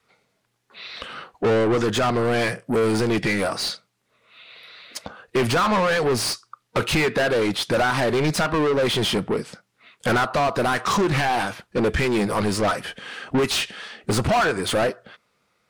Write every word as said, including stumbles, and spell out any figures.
or whether Ja Morant was anything else. If Ja Morant was a kid that age that I had any type of relationship with, and I thought that I could have an opinion on his life, which is a part of this, right?